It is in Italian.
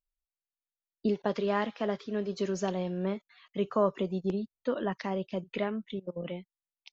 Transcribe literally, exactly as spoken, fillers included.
Il patriarca latino di Gerusalemme ricopre di diritto la carica di Gran Priore.